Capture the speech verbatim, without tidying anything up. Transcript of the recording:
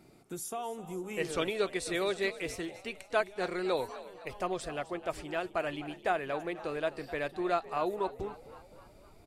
El sonido que se oye es el tic-tac del reloj. Estamos en la cuenta final para limitar el aumento de la temperatura a uno.